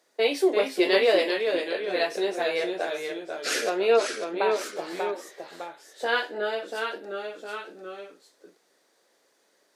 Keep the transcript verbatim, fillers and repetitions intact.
Me hizo un cuestionario de, de, de, de, de relaciones abiertas. abiertas. Tu amigo, tu amigo, basta, basta, basta. Ya no, ya no, ya no.